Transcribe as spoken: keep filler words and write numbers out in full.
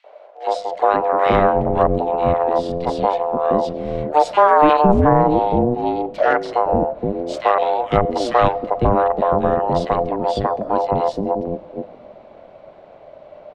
This is going around what the unanimous decision was. We're still waiting for the, the toxin study at the site that they looked over, and the site that was so poisonous that